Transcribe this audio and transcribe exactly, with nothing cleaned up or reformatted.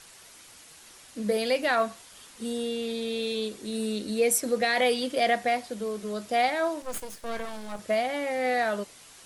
Bem legal. E, e, e esse lugar aí era perto do, do hotel? Vocês foram a pé?